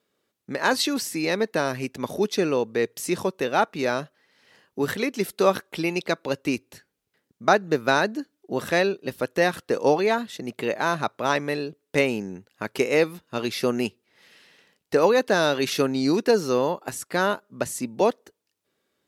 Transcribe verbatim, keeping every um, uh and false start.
מאז שהוא סיים את ההתמחות שלו בפסיכותרפיה, הוא החליט לפתוח קליניקה פרטית. בד בבד, הוא החל לפתח תיאוריה שנקראה הפריימל פיין, הכאב הראשוני. תיאוריית הראשוניות הזו עסקה בסיבות